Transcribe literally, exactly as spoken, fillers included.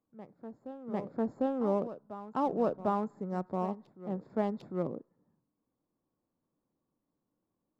MacPherson Road, MacPherson Road Outward Bound, Outward Bound Singapore, and French Road. And French Road.